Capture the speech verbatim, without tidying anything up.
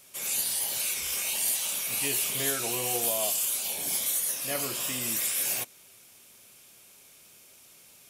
It just smeared a little uh, never sees.